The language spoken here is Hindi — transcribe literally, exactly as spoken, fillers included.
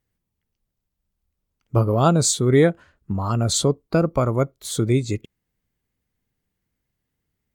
भगवान सूर्य मानसोत्तर पर्वत सुधी जेटला